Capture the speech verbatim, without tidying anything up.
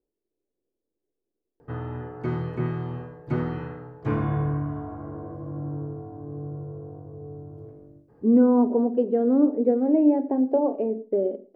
No, como que yo no, yo no leía tanto este,